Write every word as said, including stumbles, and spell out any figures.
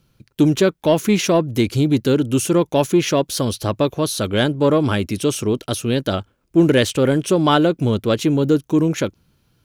तुमच्या coffee shop देखींभितर दुसरो coffee shop संस्थापक हो सगळ्यांत बरो म्हायतीचो स्रोत आसूं येता, पूण रेस्टॉरंटचो मालक म्हत्वाची मदत करूंक शक